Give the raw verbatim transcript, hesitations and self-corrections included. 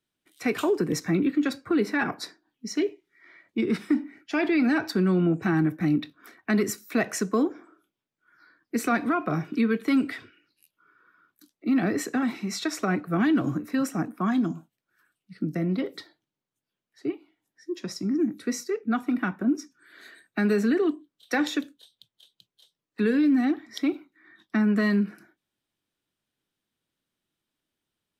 take hold of this paint, you can just pull it out. You see? You try doing that to a normal pan of paint, and it's flexible. It's like rubber. You would think, you know, it's, uh, it's just like vinyl. It feels like vinyl. You can bend it. See? It's interesting, isn't it? Twist it, nothing happens. And there's a little dash of glue in there, see? And then